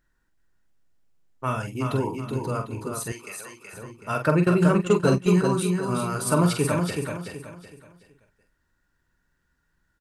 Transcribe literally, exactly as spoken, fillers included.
हाँ, ये तो ये तो आप बिल्कुल सही कह रहे हो। कभी कभी हम जो गलती है वो अ, समझ के करते हैं।